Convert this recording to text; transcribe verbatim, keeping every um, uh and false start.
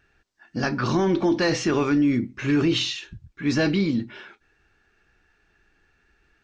La grande comtesse est revenue, plus riche, plus habile.